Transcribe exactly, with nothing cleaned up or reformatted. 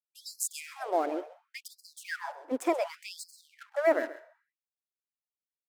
In the morning, intending a date, the river.